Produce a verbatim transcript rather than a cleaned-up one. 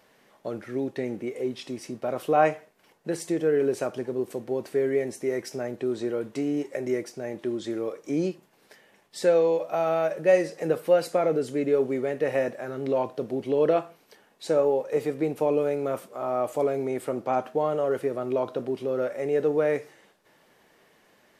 On routing the H T C Butterfly. This tutorial is applicable for both variants, the X nine twenty D and the X nine twenty E. So uh, guys, in the first part of this video we went ahead and unlocked the bootloader. So if you've been following my, uh, following me from part one, or if you have unlocked the bootloader any other way,